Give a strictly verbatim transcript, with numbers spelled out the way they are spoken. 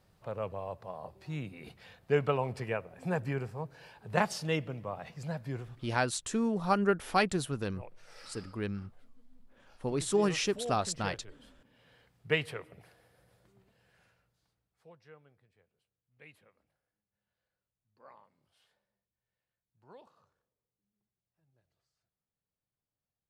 They belong together. Isn't that beautiful? That's Nabenbai. Isn't that beautiful? He has two hundred fighters with him, said Grimm. For we saw his ships last night. Beethoven. Four German concertos. Beethoven. Brahms. Bruch.